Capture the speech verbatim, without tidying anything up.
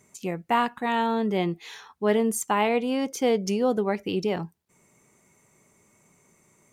your background, and what inspired you to do all the work that you do?